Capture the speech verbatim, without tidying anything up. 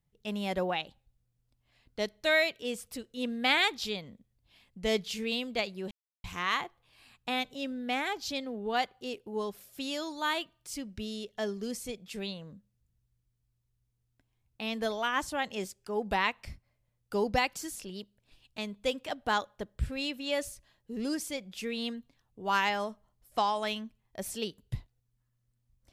any other way. The third is to imagine the dream that you had and imagine what it will feel like to be a lucid dream. And the last one is go back, go back to sleep and think about the previous lucid dream while falling asleep.